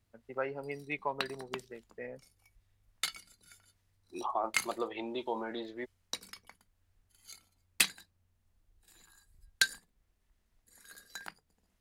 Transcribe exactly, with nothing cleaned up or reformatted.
कि भाई हम हिंदी कॉमेडी मूवीज देखते हैं। हाँ मतलब हिंदी कॉमेडीज भी